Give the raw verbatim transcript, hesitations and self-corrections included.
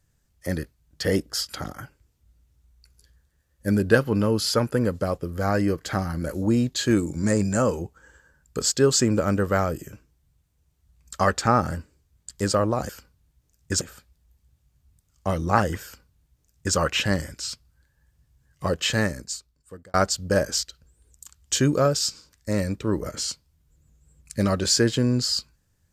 And it takes time. And the devil knows something about the value of time that we too may know, but still seem to undervalue. Our time is our life. Is our life is our chance. Our chance for God's best to us and through us. And our decisions